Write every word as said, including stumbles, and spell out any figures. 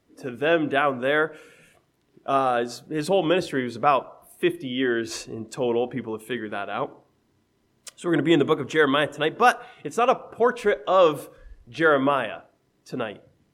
to them down there. Uh, his, his whole ministry was about fifty years in total. People have figured that out. So we're going to be in the book of Jeremiah tonight, but it's not a portrait of Jeremiah tonight.